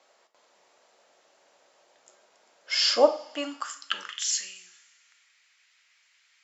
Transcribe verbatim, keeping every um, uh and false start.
шоппинг в турции